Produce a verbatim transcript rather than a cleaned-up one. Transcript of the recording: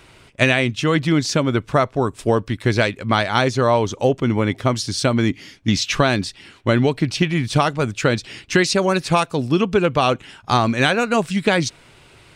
And I enjoy doing some of the prep work for it because I my eyes are always open when it comes to some of the, these trends. And we'll continue to talk about the trends. Tracy, I want to talk a little bit about, um, and I don't know if you guys